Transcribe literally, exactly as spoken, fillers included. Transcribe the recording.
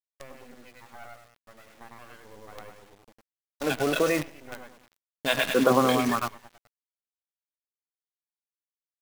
ভুল করে তখন আমার মাথা